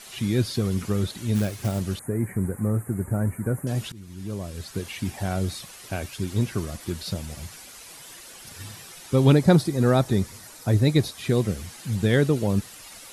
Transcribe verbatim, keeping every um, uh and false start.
she is so engrossed in that conversation that most of the time she doesn't actually realize that she has actually interrupted someone. But when it comes to interrupting, I think it's children. They're the ones